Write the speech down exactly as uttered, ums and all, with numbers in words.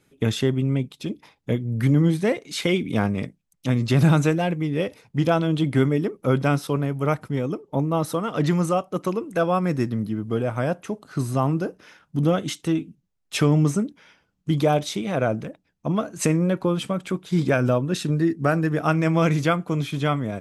yaşayabilmek için. E, günümüzde şey yani yani cenazeler bile bir an önce gömelim, öğleden sonraya bırakmayalım. Ondan sonra acımızı atlatalım, devam edelim gibi. Böyle hayat çok hızlandı. Bu da işte çağımızın bir gerçeği herhalde. Ama seninle konuşmak çok iyi geldi abla. Şimdi ben de bir annemi arayacağım, konuşacağım yani.